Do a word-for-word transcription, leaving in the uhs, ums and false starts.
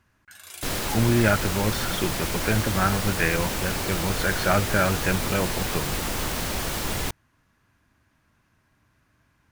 Humiliate vos sub le potente mano de Deo, perque vos exalte al tempore opportun.